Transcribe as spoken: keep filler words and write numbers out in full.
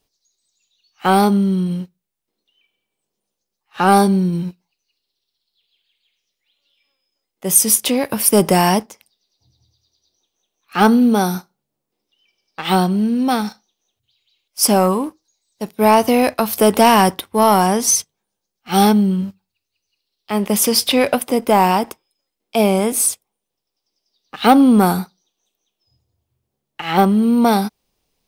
عم عم the sister of the dad عمة عمة. So the brother of the dad was عم, and the sister of the dad is عمة عمة.